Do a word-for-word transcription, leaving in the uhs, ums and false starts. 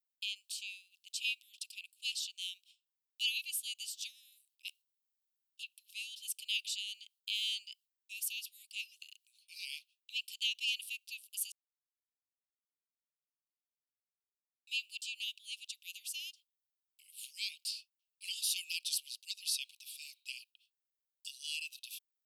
into the chambers to kind of question them. But obviously this juror, he revealed his connection, and both sides were okay with it. Mm-hmm. I mean, could that be an effective assistance? I mean, would you not believe what your brother said? Right. And also not just what his brother said, but the fact that a lot of the defense